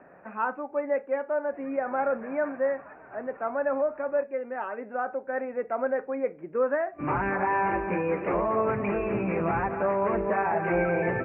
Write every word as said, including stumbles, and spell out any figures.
હાસુ કોઈને કહેતો નથી, એ અમારો નિયમ છે. અને તમને શું ખબર કે મેં આવી જ વાતો કરી છે? તમને કોઈએ કીધું છે? મારાથી તોની વાતો ચાલે.